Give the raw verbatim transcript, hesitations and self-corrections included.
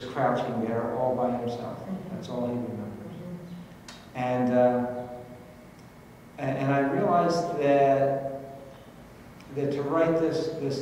crouching there all by himself. That's all he remembers. And, uh, and I realized that, that to write this, this